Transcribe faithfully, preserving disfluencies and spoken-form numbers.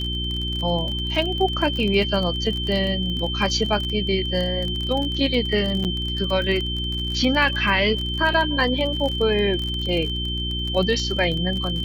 어, 행복하기 위해선 어쨌든 뭐 가시밭길이든 똥길이든 그거를 지나갈 사람만 행복을 이렇게 얻을 수가 있는 건데